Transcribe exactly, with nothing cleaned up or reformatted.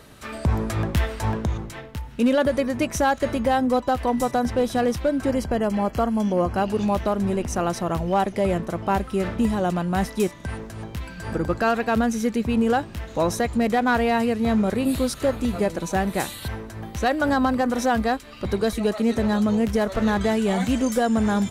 Inilah detik-detik saat ketiga anggota komplotan spesialis pencuri sepeda motor membawa kabur motor milik salah seorang warga yang terparkir di halaman masjid. Berbekal rekaman C C T V inilah, Polsek Medan Area akhirnya meringkus ketiga tersangka. Selain mengamankan tersangka, petugas juga kini tengah mengejar penadah yang diduga menampung